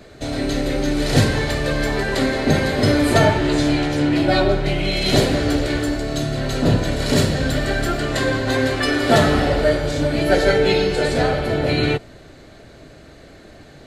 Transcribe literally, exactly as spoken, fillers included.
在生命这下土地。